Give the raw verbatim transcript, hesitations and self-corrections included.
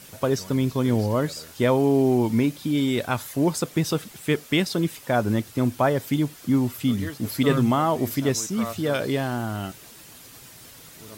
aparece também em Clone Wars, que é o meio que a força personificada, né? Que tem um pai, a filha e o filho. O filho é do mal, o filho é Sith e a, e a,